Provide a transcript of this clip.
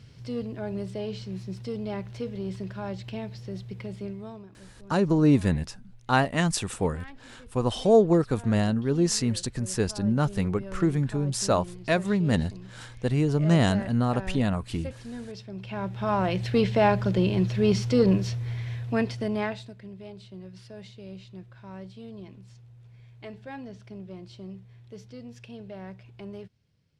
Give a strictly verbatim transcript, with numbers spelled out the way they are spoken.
student organizations and student activities in college campuses because the enrollment was going I believe in it. I answer for it, for the whole work of man really seems to consist in nothing but proving to himself every minute that he is a man and not a piano key. Six members from Cal Poly, three faculty and three students, went to the National Convention of Association of College Unions. And from this convention, the students came back and they